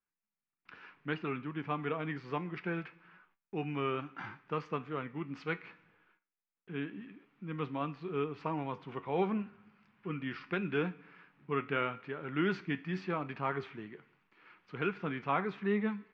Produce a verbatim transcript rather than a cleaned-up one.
Mechtel und Judith haben wieder einiges zusammengestellt, um äh, das dann für einen guten Zweck, äh, nehmen wir es mal an, äh, sagen wir mal, zu verkaufen. Und die Spende oder der, der Erlös geht dieses Jahr an die Tagespflege. Zur Hälfte an die Tagespflege